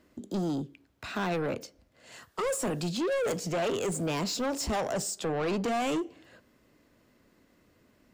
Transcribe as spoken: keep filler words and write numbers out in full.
E, pirate. Also, did you know that today is National Tell a Story Day?